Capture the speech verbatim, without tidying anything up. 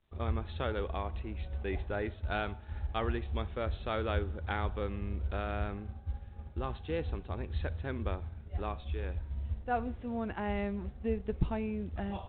I'm a solo artiste these days. Um, I released my first solo album um, last year sometime, I think September last year. That was the one, um, the the Pine, uh,